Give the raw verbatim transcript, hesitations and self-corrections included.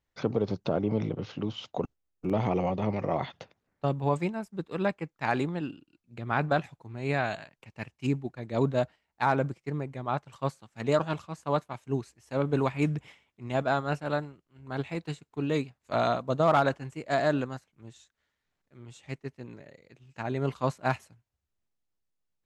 خبرة التعليم اللي بفلوس كلها على بعضها مرة واحدة. طب هو في ناس بتقول لك التعليم الجامعات بقى الحكومية كترتيب وكجودة أعلى بكتير من الجامعات الخاصة، فليه أروح الخاصة وأدفع فلوس؟ السبب الوحيد إني أبقى مثلا ما لحقتش الكلية فبدور على تنسيق أقل مثلا، مش مش حتة إن التعليم الخاص أحسن.